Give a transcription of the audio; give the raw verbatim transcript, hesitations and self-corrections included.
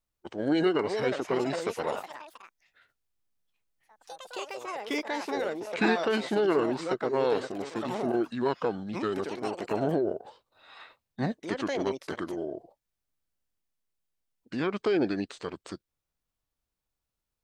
と思いながら最初から見てたから。警戒しながら見てたから、警戒しながら見てたから、そのセリフの違和感みたいなところとかも、んってちょっとなったけど、リアルタイムで見てたら絶